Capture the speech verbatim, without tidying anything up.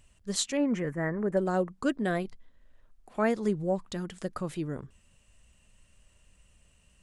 The stranger then, with a loud good night, quietly walked out of the coffee room.